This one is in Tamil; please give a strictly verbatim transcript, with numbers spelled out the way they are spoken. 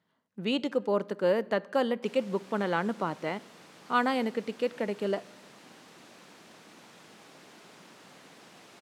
வீட்டுக்கு போறதுக்கு தட்கல்ல டிக்கெட் புக் பண்ணலான்னு பார்த்தேன். ஆனா எனக்கு டிக்கெட் கிடைக்கல.